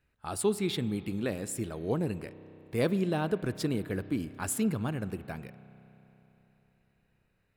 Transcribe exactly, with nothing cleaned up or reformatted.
Association மீட்டிங்ல சில ஓனருங்க தேவையில்லாத பிரச்சனையை கிளப்பி அசிங்கமா நடந்துக்கிட்டாங்க.